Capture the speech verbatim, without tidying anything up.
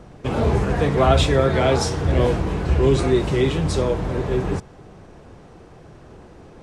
I think last year our guys, you know, rose to the occasion. So it, it's